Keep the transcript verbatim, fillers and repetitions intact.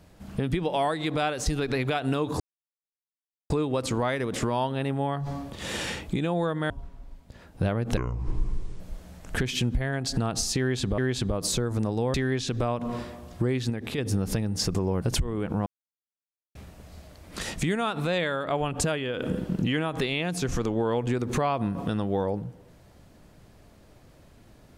When people argue about it, it seems like they've got no clue what's right or what's wrong anymore. You know where America, that right there. Christian parents not serious about serious about serving the Lord, serious about raising their kids in the things of the Lord. That's where we went wrong. If you're not there, I want to tell you, you're not the answer for the world. You're the problem in the world.